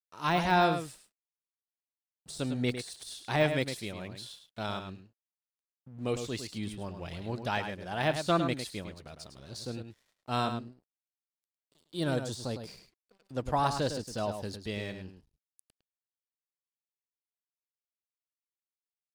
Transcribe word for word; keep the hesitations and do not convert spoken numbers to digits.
I have some mixed. I have mixed feelings. Um, mostly skews one way, and we'll dive into that. I have some mixed feelings about some of this, and um, you know, just like the process itself has been